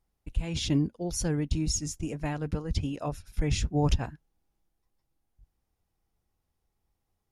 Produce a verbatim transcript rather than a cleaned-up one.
Acidification also reduces the availability of fresh water.